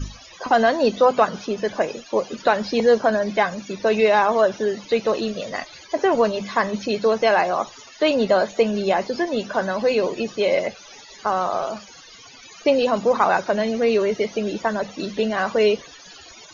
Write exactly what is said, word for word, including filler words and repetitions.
可能你做短期是可以，我短期是可能讲几个月啊，或者是最多一年啊。但是如果你长期做下来哦，对你的心理啊，就是你可能会有一些呃心理很不好啊，可能你会有一些心理上的疾病啊，会